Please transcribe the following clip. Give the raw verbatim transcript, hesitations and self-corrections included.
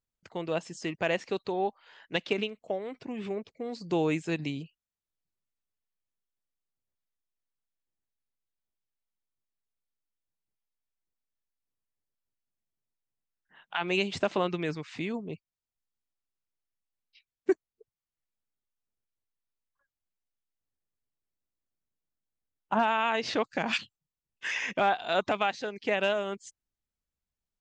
quando eu assisto ele. Parece que eu tô naquele encontro junto com os dois ali. Amiga, a gente tá falando do mesmo filme? Ai, chocar. Eu, eu tava achando que era antes.